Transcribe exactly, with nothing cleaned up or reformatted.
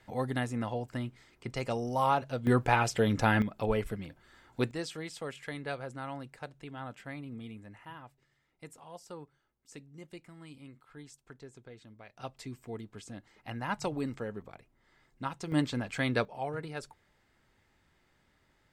organizing the whole thing can take a lot of your pastoring time away from you. With this resource, Trained Up has not only cut the amount of training meetings in half, it's also significantly increased participation by up to forty percent. And that's a win for everybody. Not to mention that Trained Up already has